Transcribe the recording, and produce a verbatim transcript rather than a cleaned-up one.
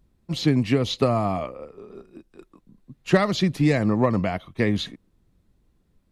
Thompson just uh, Travis Etienne, a running back. Okay, he's